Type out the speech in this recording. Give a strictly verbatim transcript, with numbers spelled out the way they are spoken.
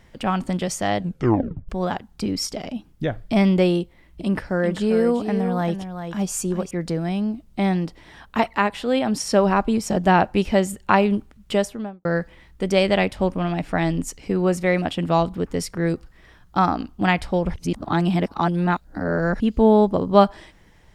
Jonathan just said, people that do stay. Yeah. And they encourage, encourage you, you and they're like, and they're like I see what I you're doing. And I actually, I'm so happy you said that, because I just remember the day that I told one of my friends who was very much involved with this group, um, when I told her, on people, blah, blah, blah.